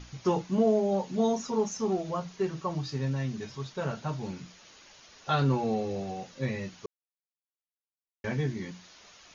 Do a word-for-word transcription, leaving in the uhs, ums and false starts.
えっと、もう、もうそろそろ終わってるかもしれないんで、そしたら多分、あの、えっと、やれるように